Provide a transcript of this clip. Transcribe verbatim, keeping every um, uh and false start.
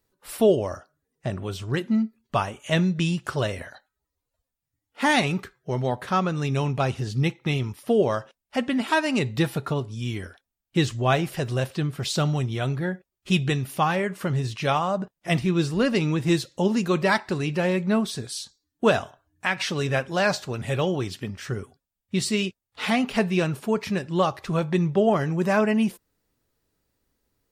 four, and was written by M B Clare. Hank, or more commonly known by his nickname Four, had been having a difficult year. His wife had left him for someone younger, he'd been fired from his job, and he was living with his oligodactyly diagnosis. Well, actually that last one had always been true. You see, Hank had the unfortunate luck to have been born without any